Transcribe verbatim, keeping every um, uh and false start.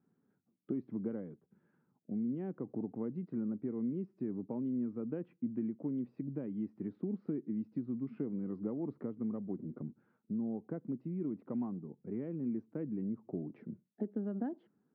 то есть выгорают. У меня, как у руководителя, на первом месте выполнение задач, и далеко не всегда есть ресурсы вести задушевные разговоры с каждым работником. Но как мотивировать команду? Реально ли стать для них коучем? Это задача